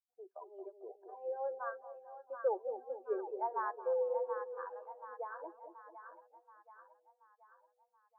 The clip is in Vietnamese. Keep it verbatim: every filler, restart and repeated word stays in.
Thì có gì đâu cũng hay thôi mà. Cái chỗ mình di chuyển đi Đà Lạt thì khá là giá đấy.